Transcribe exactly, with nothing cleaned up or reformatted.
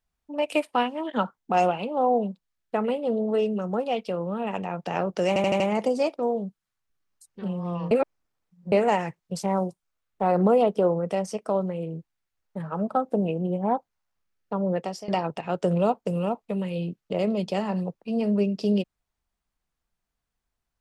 Mấy cái khóa học bài bản luôn, cho mấy nhân viên mà mới ra trường á là đào tạo từ A tới Z luôn. Ừm, Ồ. kiểu kiểu là sao, rồi mới ra trường người ta sẽ coi mày hổng có kinh nghiệm gì hết, xong rồi người ta sẽ đào tạo từng lớp, từng lớp cho mày để mày trở thành một cái nhân viên chuyên nghiệp.